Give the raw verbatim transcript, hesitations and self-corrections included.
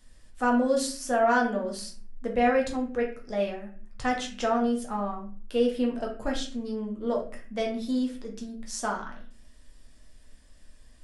Vamos Serranos, the baritone bricklayer, touched Johnny's arm, gave him a questioning look, then heaved a deep sigh.